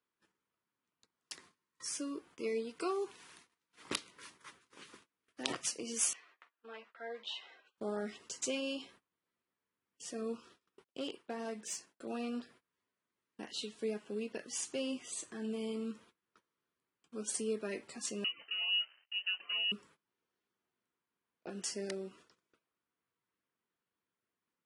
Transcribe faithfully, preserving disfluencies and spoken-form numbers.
So there you go. That is my purge for today. So eight bags going. That should free up a wee bit of space, and then we'll see about cutting until